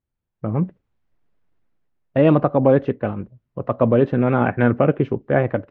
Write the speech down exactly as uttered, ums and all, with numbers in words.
فهمت؟ هي ما تقبلتش الكلام ده، ما تقبلتش ان انا احنا نفركش وبتاع. هي كانت